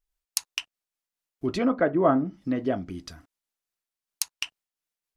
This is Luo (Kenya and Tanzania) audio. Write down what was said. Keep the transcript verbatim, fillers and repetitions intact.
Otieno Kajwang' ne Jambita.